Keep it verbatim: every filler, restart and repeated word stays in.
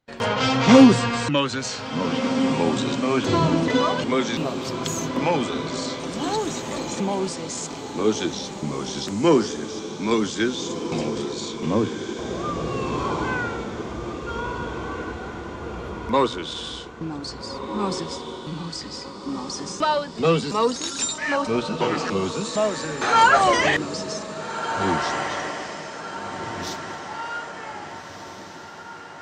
Moses. Moses. Moses. Moses. Moses. Moses. Moses. Moses. Moses. Moses. Moses. Moses. Moses. Moses. Moses. Moses. Moses. Moses. Moses. Moses. Moses. Moses. Moses. Moses. Moses. Moses. Moses. Moses. Moses.